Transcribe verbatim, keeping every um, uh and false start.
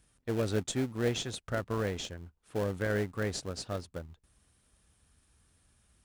It was a too gracious preparation for a very graceless husband.